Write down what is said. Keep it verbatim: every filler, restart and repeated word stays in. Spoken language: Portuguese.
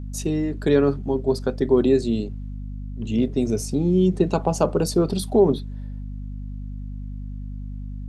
você criando algumas categorias de, de itens assim e tentar passar por esses outros cômodos.